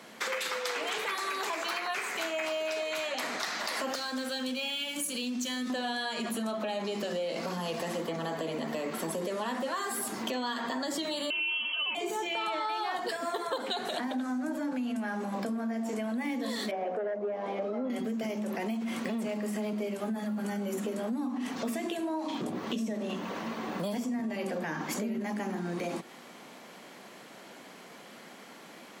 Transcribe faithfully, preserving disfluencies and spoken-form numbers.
りんちゃんとはいつもプライベートでご飯行かせてもらったり仲良くさせてもらってます。今日は楽しみです。ありがとう。あののぞみんはもう友達で同い年でグラビアやる舞台とかね活躍されている女の子なんですけども、お酒も一緒にたしなんだりとかしてる仲なので、